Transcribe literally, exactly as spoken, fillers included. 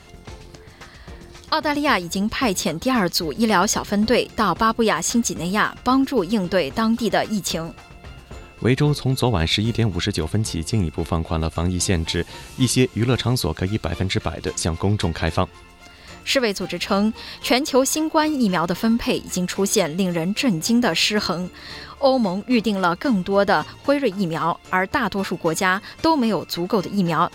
澳大利亚已经派遣第二组医疗小分队到巴布亚新几内亚，帮助应对当地的疫情。维州从昨晚十一点五十九分起进一步放宽了防疫限制，一些娱乐场所可以百分之百的向公众开放。世卫组织称，全球新冠疫苗的分配已经出现令人震惊的失衡。欧盟预定了更多的辉瑞疫苗，而大多数国家都没有足够的疫苗